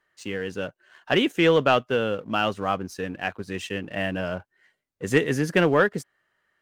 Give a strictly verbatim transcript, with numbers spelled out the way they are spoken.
year is uh, how do you feel about the Miles Robinson acquisition? And uh, is it is this going to work? Is